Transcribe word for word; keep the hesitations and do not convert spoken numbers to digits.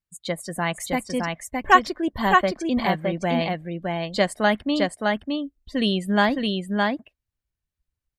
Just as I expected, just as I expected. Practically perfect, practically in, perfect every way. in every way. Just like me, just like me. Please like, please like.